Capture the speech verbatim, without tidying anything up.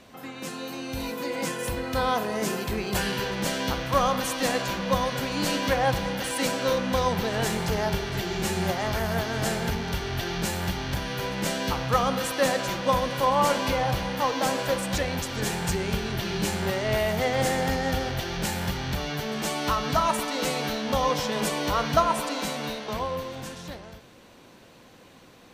Believe it's not a dream. I promise that you won't regret a single moment at the end. I promise that you won't forget how life has changed the day we met. I'm lost in emotion, I'm lost in